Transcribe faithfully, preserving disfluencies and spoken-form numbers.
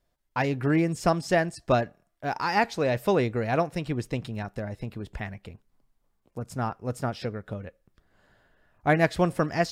I agree in some sense, but uh, I actually, I fully agree. I don't think he was thinking out there. I think he was panicking. Let's not, let's not sugarcoat it. All right, next one from S